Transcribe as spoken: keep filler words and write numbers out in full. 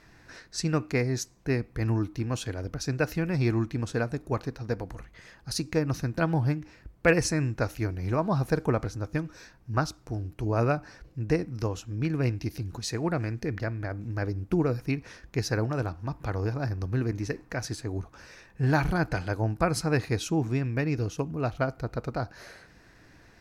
sino que este penúltimo será de presentaciones y el último será de cuartetas de popurrí. Así que nos centramos en presentaciones y lo vamos a hacer con la presentación más puntuada de dos mil veinticinco y seguramente ya me, me aventuro a decir que será una de las más parodiadas en dos mil veintiséis, casi seguro. Las ratas, la comparsa de Jesús, bienvenidos, somos las ratas, ta ta ta.